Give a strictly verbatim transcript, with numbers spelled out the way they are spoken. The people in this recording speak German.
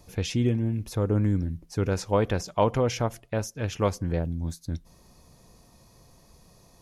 verschiedenen Pseudonymen, so dass Reuters Autorschaft erst erschlossen werden musste.